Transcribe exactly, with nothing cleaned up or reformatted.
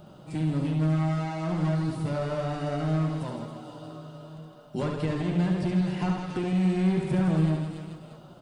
الغنى والفاقة وكلمة الحق فعل